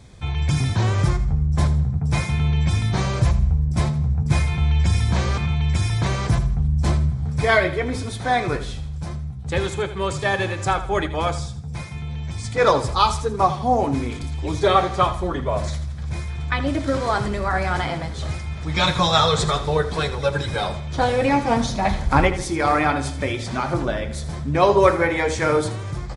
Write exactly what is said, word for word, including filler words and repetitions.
Gary, give me some Spanglish. Taylor Swift most added at top forty, boss. Skittles, Austin Mahone. Who's down at top forty, boss? I need approval on the new Ariana image. We gotta call Allers about Lord playing the Liberty Bell. Charlie, what do you want for lunch today? I need to see Ariana's face, not her legs. No Lord radio shows.